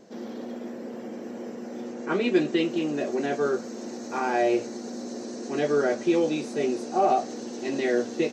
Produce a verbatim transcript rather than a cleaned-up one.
I'm even thinking that whenever I, whenever I peel these things up and they're thick